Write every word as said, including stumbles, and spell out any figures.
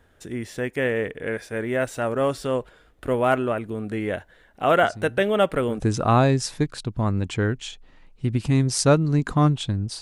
Y sé que eh, sería sabroso probarlo algún día. Ahora, te tengo una pregunta. With his eyes fixed upon the church, he became suddenly conscious